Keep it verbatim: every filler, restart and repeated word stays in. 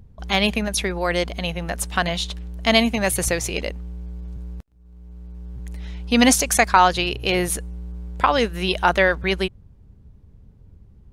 anything that's rewarded, anything that's punished, and anything that's associated. Humanistic psychology is probably the other really